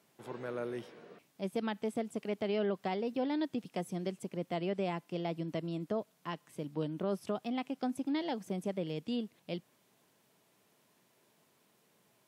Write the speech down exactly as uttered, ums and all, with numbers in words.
Conforme a la ley. Este martes el secretario local leyó la notificación del secretario de aquel ayuntamiento, Axel Buenrostro, en la que consigna la ausencia del edil. El